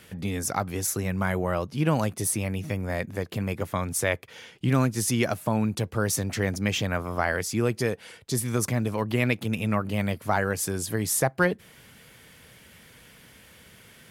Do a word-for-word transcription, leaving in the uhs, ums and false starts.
News, obviously, in my world, you don't like to see anything that, that can make a phone sick. You don't like to see a phone-to-person transmission of a virus. You like to, to see those kind of organic and inorganic viruses very separate.